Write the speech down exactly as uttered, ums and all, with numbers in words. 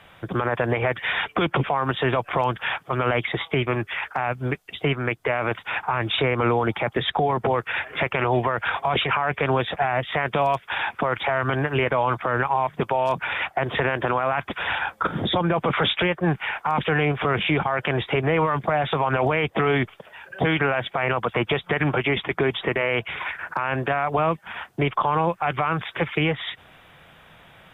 at the minute, and they had good performances up front from the likes of Stephen uh, Stephen McDavid and Shea Maloney kept the scoreboard ticking over. Oisin Harkin was uh, sent off for Termon later on for an off the ball incident, and well, that summed up a frustrating afternoon for Hugh Harkin's team. They were impressive on their way through to the last final, but they just didn't produce the goods today, and uh, well, Niamh Conaill advanced to face